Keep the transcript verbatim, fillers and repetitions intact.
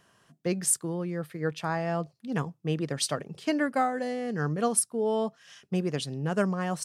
big school year for your child. You know, maybe they're starting kindergarten or middle school. Maybe there's another milestone